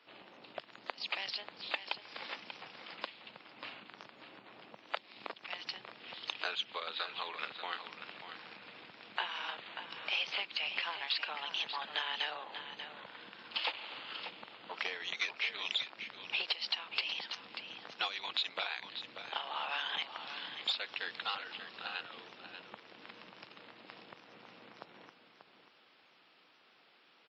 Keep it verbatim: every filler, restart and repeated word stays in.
Mister Preston, Mister Preston. Preston. That's Buzz. I'm holding it for him. Um, hey, Secretary Connor's calling him on nine oh. Okay, are you getting Schultz? He just talked to him. No, he wants him back. Wants him back. Oh, all right. All right. Secretary Connor's at nine oh.